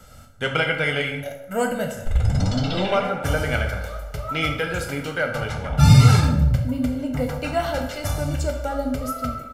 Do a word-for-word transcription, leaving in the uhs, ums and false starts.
దెబ్బలు ఎక్కడ తగిలాయి? రోడ్డు మీద సార్. నువ్వు మాత్రం పిల్లల్ని కనుక నీ ఇంటెలిజెన్స్ నీతోటే అర్థమైపోవాలి. మిమ్మల్ని గట్టిగా హక్ చేసుకొని చెప్పాలనిపిస్తుంది.